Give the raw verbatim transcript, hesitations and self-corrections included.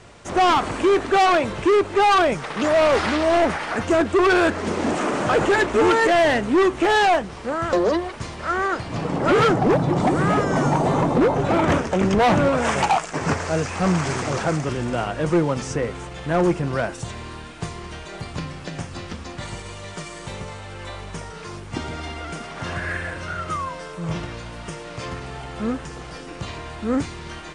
Stop! Keep going! Keep going! No! No! I can't do it! I can't do you it! You can! You can! Allah! Alhamdulillah! Alhamdulillah! Everyone's safe. Now we can rest. Huh? Huh?